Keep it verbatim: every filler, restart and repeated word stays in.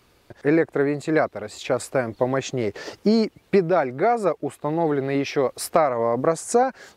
Электровентилятора сейчас ставим помощнее. И педаль газа установлена еще старого образца,